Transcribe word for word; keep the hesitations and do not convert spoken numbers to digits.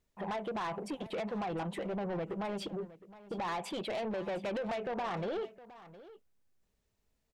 Thợ may cái bà cũng chỉ cho em thôi mày lắm chuyện cái này vừa mới tự may cho chị. Chị bà chỉ cho em mấy cái cái đường may cơ bản ấy.